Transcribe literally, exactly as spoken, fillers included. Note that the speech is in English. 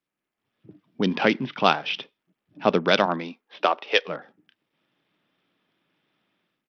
When Titans Clashed: How the Red Army Stopped Hitler.